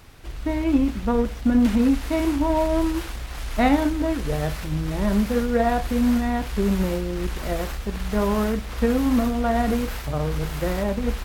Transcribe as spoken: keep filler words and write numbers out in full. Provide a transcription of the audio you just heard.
Say, boatsman, he came home, and the rapping and the rapping that he made at the door to my laddie called the daddy.